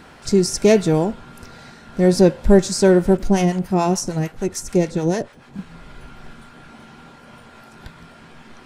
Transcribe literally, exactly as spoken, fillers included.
to schedule. There's a purchase order for plan cost, and I click schedule it.